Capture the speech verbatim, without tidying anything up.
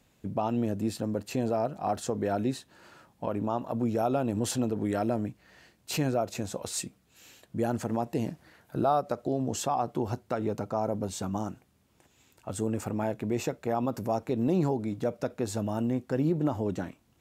इब्बान में हदीस नंबर छः हज़ार आठ सौ बयालीस और इमाम अबू याला ने मुस्नद अबू याला में छः हज़ार छः सौ अस्सी बयान फरमाते हैं, ला तक़ूमु साअतु हत्ता यतक़ारब ज़मान। हज़ूर ने फरमाया कि बेशक क़यामत वाक़ नहीं होगी जब तक कि ज़माने करीब ना हो जाएं।